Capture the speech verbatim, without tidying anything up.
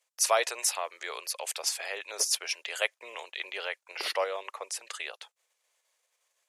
Zweitens haben wir uns auf das Verhältnis zwischen direkten und indirekten Steuern konzentriert.